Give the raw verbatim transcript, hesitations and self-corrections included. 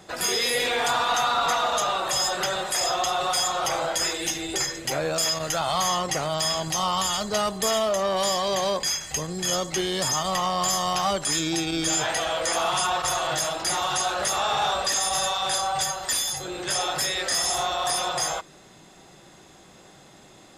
Jai Radha Madhav Kunj Bihari